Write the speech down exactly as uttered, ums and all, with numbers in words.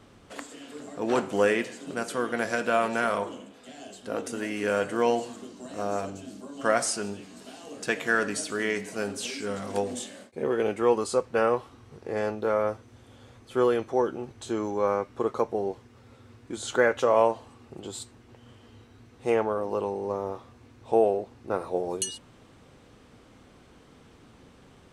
a wood blade, and that's where we're going to head down now, down to the uh, drill um, press and take care of these three eighths inch uh, holes. Okay, we're going to drill this up now, and uh, it's really important to uh, put a couple, use a scratch awl and just hammer a little uh, hole, not a hole, just